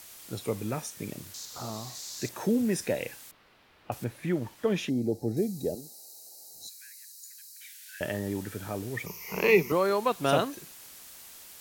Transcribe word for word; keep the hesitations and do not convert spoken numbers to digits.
den stora belastningen. Ja. Det komiska är att med fjorton kilo på ryggen så väger jag än jag gjorde för ett halvår sedan. Hej, bra jobbat, man.